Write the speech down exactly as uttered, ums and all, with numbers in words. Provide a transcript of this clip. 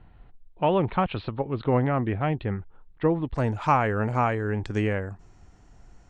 all unconscious of what was going on behind him, drove the plane higher and higher into the air.